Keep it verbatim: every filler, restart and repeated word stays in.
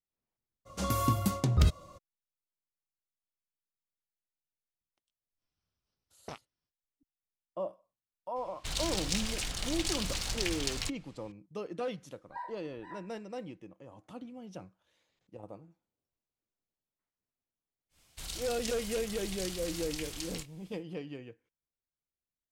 あ、あ、あ、うん、も、もちろんだ。いやいやいや、ケイコちゃん、だ、第一だから。いやいやいや、な、な、な何言ってんの？いや、当たり前じゃん。やだな。いやいやいやいやいやいやいやいやいやいやいやいやいや。